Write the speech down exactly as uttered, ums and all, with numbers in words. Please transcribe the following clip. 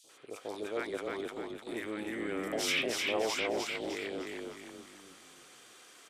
La force de vague est venue en chien, en chien,